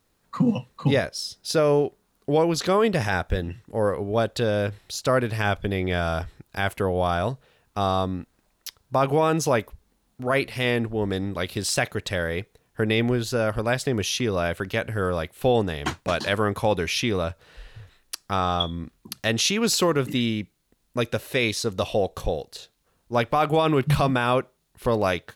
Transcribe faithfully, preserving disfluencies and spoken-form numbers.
Cool, cool. Yes. So what was going to happen, or what uh, started happening uh, after a while, um, Bhagwan's like right-hand woman, like his secretary, her name was, uh, her last name was Sheila. I forget her like full name, but everyone called her Sheila. Um, and she was sort of the, like the face of the whole cult. Like Bhagwan would come out for like